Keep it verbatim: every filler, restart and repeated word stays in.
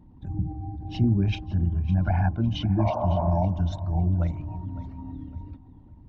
She wished that it had never happened. She wished that it would all just go away.